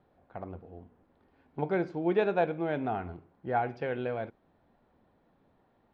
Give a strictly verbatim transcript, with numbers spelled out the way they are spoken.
കടന്നു പോകും. നമുക്കൊരു സൂചന തരുന്നു എന്നാണ് ഈ ആഴ്ചകളിൽ വരുന്നത്.